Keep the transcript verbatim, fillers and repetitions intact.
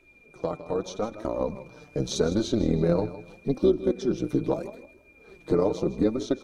clock parts dot com and send us an email. Include pictures if you'd like. You can also give us a